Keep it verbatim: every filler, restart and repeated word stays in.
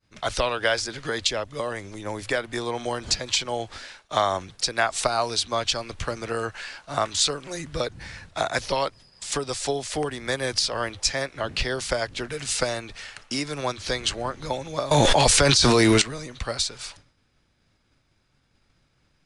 I thought our guys did a great job guarding. You know, we've got to be a little more intentional um, to not foul as much on the perimeter, um, certainly. But uh, I thought for the full forty minutes, our intent and our care factor to defend, even when things weren't going well offensively, was really impressive.